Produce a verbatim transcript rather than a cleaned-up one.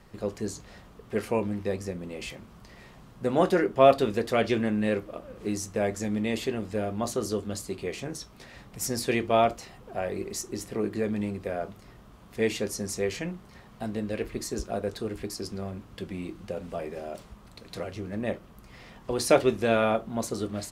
difficulties performing the examination. The motor part of the trigeminal nerve is the examination of the muscles of mastications. The sensory part uh, is, is through examining the facial sensation, and then the reflexes are the two reflexes known to be done by the trigeminal nerve. I will start with the muscles of mastication.